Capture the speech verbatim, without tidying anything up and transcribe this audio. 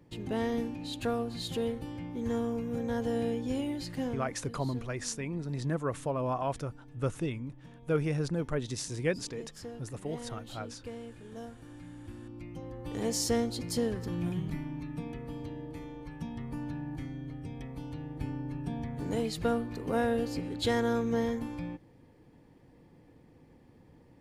Ben strolls the street, you know, another year's come. He likes the commonplace things, and he's never a follower after The Thing, though he has no prejudices against it, as the fourth type has. I sent you to the moon. And they spoke the words of a gentleman.